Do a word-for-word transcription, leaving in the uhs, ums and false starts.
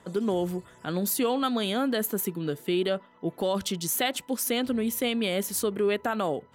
do Novo anunciou na manhã desta segunda-feira o corte de sete por cento no I C M S sobre o etanol.